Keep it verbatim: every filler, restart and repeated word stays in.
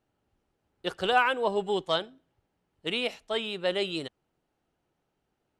إقلاعا وهبوطا، ريح طيبة لينة